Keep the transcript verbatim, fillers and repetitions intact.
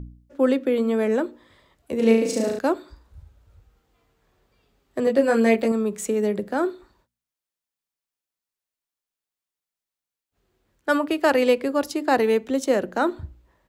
പുളി പിഴിഞ്ഞ വെള്ളം ഇതിലേക്ക് ചേർക്കാം. എന്നിട്ട് നന്നായിട്ട് അങ്ങ് മിക്സ് ചെയ്തെടുക്കാം. നമുക്ക് ഈ കറിയിലേക്ക് കുറച്ച് കറിവേപ്പില ചേർക്കാം.